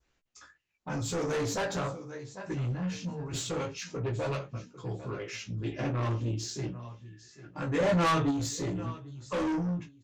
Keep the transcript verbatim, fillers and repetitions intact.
And so they set up the National Research for Development Corporation, the N R D C. And the N R D C owned